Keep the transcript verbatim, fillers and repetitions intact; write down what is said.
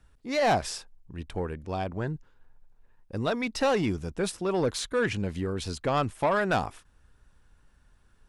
"Yes," retorted Gladwin, "and let me tell you that this little excursion of yours has gone far enough."